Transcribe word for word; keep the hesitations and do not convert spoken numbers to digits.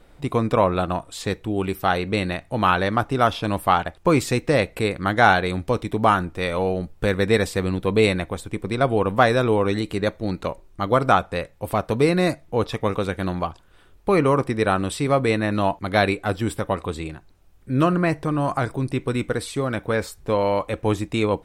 ti controllano se tu li fai bene o male, ma ti lasciano fare. Poi sei te che magari un po' titubante o per vedere se è venuto bene questo tipo di lavoro, vai da loro e gli chiedi appunto: ma guardate, ho fatto bene o c'è qualcosa che non va? Poi loro ti diranno sì, va bene, no, magari aggiusta qualcosina. Non mettono alcun tipo di pressione, questo è positivo